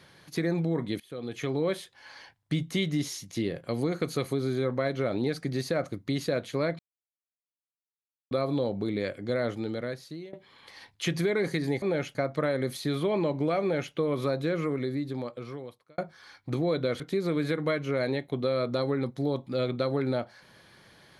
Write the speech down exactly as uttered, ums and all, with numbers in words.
В Екатеринбурге все началось. пятьдесят выходцев из Азербайджана, несколько десятков, пятьдесят человек давно были гражданами России. Четверых из них отправили в СИЗО, но главное, что задерживали, видимо, жестко. Двое даже в Азербайджане, куда довольно плотно, довольно